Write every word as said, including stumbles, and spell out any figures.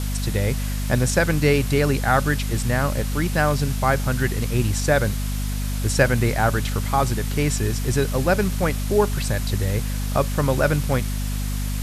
today, and the seven-day daily average is now at three thousand five hundred eighty-seven. The seven-day average for positive cases is at eleven point four percent today, up from eleven point